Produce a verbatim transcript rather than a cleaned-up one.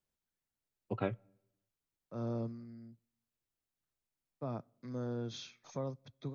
Ok. Ahm, pá, mas fora de Portugal.